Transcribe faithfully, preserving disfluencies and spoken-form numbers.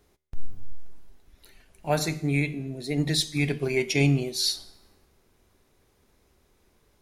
Isaac Newton was indisputably a genius.